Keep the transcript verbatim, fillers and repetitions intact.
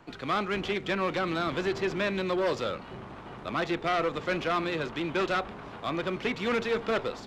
Commander-in-Chief General Gamelin visits his men in the war zone. The mighty power of the French army has been built up on the complete unity of purpose